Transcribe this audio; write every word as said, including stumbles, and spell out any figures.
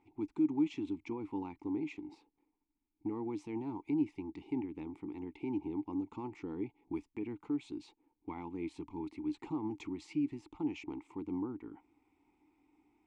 with good wishes of joyful acclamations. Nor was there now anything to hinder them from entertaining him, on the contrary, with bitter curses, while they supposed he was come to receive his punishment for the murder.